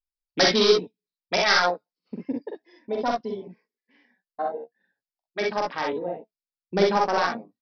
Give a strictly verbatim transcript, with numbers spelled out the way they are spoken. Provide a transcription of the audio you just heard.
ไม่จีนไม่เอา ไม่ชอบจีนเออไม่ชอบไทยด้วย ไม่ชอบฝรั่ง